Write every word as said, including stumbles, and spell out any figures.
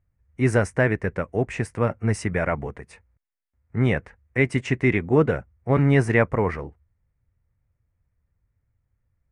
и заставит это общество на себя работать. Нет, эти четыре года он не зря прожил.